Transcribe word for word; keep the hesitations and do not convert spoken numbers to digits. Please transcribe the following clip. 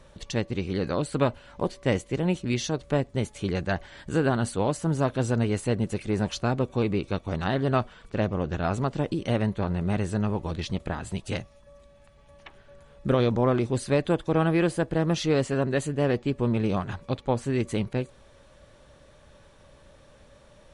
Od četiri hiljade osoba, od testiranih više od petnaest hiljada. Za danas u osam zakazana je sednica kriznog štaba koji bi, kako je najavljeno, trebalo da razmatra i eventualne mere za novogodišnje praznike. Broj obolelih u svetu od koronavirusa premašio je sedamdeset devet i po miliona. Od posljedica infekcije